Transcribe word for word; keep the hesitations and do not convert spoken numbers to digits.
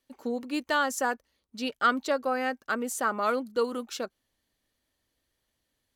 खूब गितां आसात जीं आमच्या गोंयांत आमी सांबाळून दवरूंक शक